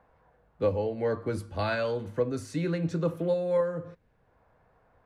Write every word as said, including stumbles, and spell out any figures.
The homework was piled from the ceiling to the floor.